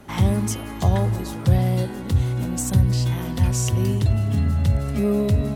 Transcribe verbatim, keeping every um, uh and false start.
Hands are always red in sunshine I sleep through.